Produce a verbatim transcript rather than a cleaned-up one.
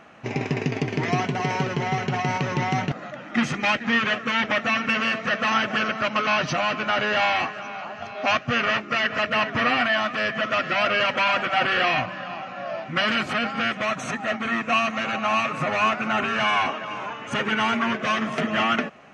किस्मती रंगो बदल दे जदा दिल कमला शाद न रहा आपे रोकता कदा पुराने दे जदा घर आबाद न रहा मेरे सिर से बख्श सिकंदरी दा मेरे नाल सवाद न रहा सजनानों दल सुजान